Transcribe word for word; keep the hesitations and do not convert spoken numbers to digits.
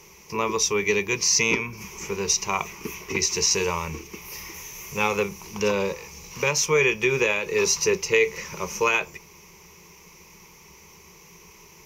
level so we get a good seam for this top piece to sit on. Now the, the best way to do that is to take a flat